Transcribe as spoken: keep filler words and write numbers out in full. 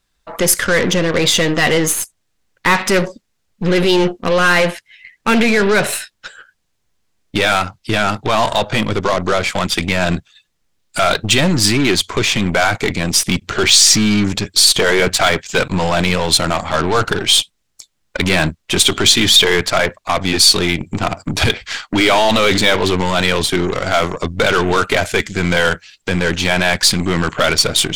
this current generation that is active, living, alive, under your roof? Yeah, yeah. Well, I'll paint with a broad brush once again. Uh, Gen Z is pushing back against the perceived stereotype that millennials are not hard workers. Again, just a perceived stereotype. Obviously, not. We all know examples of millennials who have a better work ethic than their than their Gen X and Boomer predecessors.